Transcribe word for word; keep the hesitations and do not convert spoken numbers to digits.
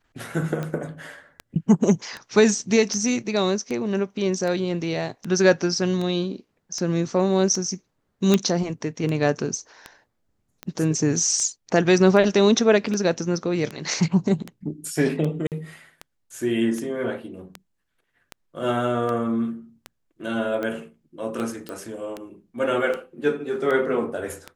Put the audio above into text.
Pues de hecho sí, digamos que uno lo piensa hoy en día, los gatos son muy, son muy famosos y mucha gente tiene gatos. Sí, Entonces, tal vez no falte mucho para que los gatos nos gobiernen. sí, sí, sí me imagino. Am, a ver, otra situación. Bueno, a ver, yo, yo te voy a preguntar esto.